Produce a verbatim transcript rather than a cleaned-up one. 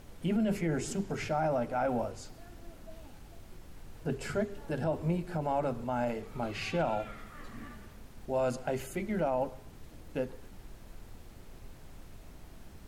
Even if you're super shy like I was, the trick that helped me come out of my, my shell was I figured out that